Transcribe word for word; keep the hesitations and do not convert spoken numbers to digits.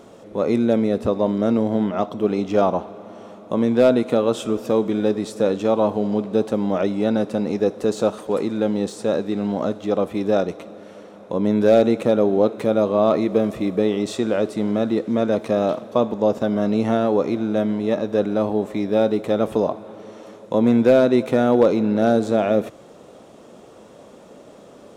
وإن لم يتضمنهم عقد الإجارة. ومن ذلك غسل الثوب الذي استأجره مدة معينة إذا اتسخ وإن لم يستأذن المؤجر في ذلك. ومن ذلك لو وكل غائبا في بيع سلعة ملك قبض ثمنها وإن لم يأذن له في ذلك لفظا. ومن ذلك وإن نازع في